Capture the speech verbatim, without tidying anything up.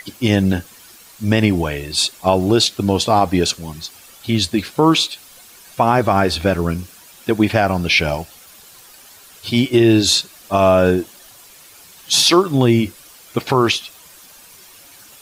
in many ways. I'll list the most obvious ones. He's the first Five Eyes veteran that we've had on the show. He is uh, certainly the first